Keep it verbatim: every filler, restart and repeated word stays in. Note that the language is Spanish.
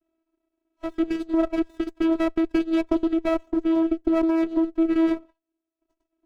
Asimismo, existe una pequeña comunidad judía lituana en Montevideo.